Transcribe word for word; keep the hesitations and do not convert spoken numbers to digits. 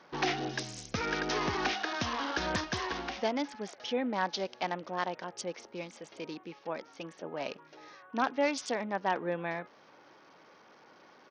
Venice was pure magic, and I'm glad I got to experience the city before it sinks away. Not very certain of that rumor,